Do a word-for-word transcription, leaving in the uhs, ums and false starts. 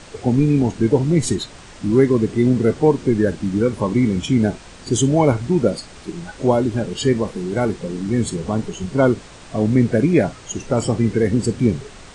o mínimos de dos meses, luego de que un reporte de actividad fabril en China se sumó a las dudas según las cuales la Reserva Federal estadounidense del Banco Central aumentaría sus tasas de interés en septiembre.